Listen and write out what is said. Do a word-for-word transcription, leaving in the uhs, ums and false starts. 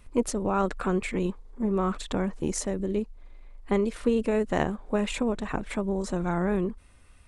"It's a wild country," remarked Dorothy soberly, "and if we go there, we're sure to have troubles of our own."